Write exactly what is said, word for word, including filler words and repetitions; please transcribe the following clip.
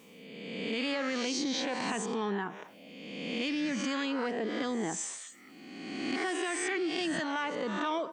Maybe a relationship has blown up. Maybe you're dealing with an illness. Because there are certain things in life that don't